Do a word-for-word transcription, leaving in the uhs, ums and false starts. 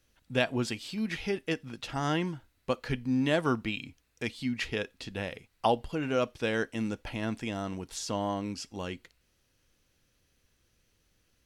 that was a huge hit at the time, but could never be a huge hit today. I'll put it up there in the pantheon with songs like